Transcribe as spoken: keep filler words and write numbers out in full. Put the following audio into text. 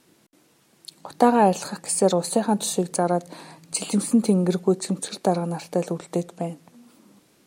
Утаагаа арилгах гэсээр усынхаа түшийг зараад чилэмсэн тэнгэргүй цэмцгэр дарга нартай л үлдээд байна.